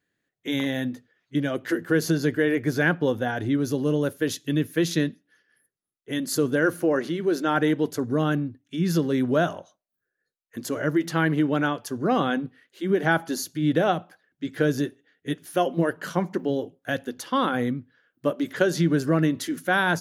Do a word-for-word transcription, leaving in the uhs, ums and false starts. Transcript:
And, you know, Chris is a great example of that. He was a little inefficient. And so therefore he was not able to run easily well. And so every time he went out to run, he would have to speed up because it, it felt more comfortable at the time. But because he was running too fast,